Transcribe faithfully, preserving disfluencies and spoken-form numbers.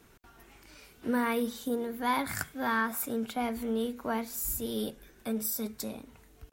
Mae hi'n ferch dda sy'n trefnu gwersi yn sydyn.